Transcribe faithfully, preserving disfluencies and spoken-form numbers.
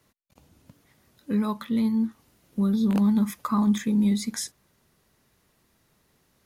Laughlin was one of country music's